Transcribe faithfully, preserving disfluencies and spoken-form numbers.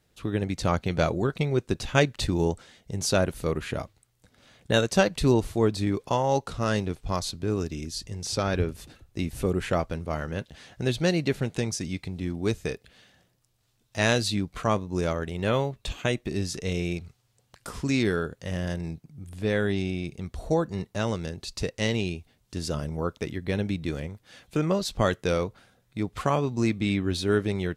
So we're going to be talking about working with the type tool inside of Photoshop. Now the type tool affords you all kind of possibilities inside of the Photoshop environment, and there's many different things that you can do with it. As you probably already know, type is a clear and very important element to any design work that you're going to be doing. For the most part though, you'll probably be reserving your